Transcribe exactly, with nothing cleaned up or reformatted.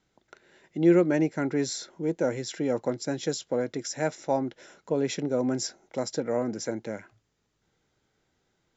In Europe, many countries with a history of consensus politics have formed coalition governments clustered around the centre.